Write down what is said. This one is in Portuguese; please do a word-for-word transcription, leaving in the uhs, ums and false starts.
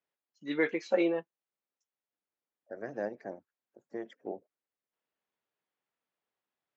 Se divertir com isso aí, né. É verdade, cara. Porque, tipo